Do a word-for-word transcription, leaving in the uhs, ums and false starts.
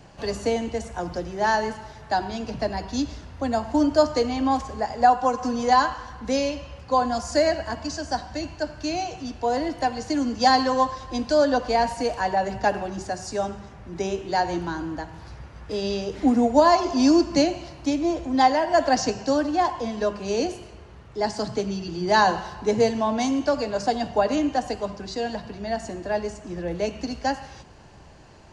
presentes, autoridades también que están aquí. Bueno, juntos tenemos la, la oportunidad de conocer aquellos aspectos que y poder establecer un diálogo en todo lo que hace a la descarbonización de la demanda. Eh, Uruguay y U T E tiene una larga trayectoria en lo que es la sostenibilidad, desde el momento que en los años cuarenta se construyeron las primeras centrales hidroeléctricas